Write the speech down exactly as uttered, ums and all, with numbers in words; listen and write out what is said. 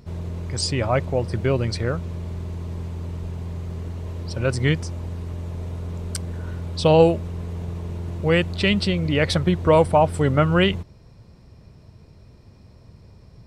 You can see high quality buildings here. So that's good. So with changing the X M P profile for your memory,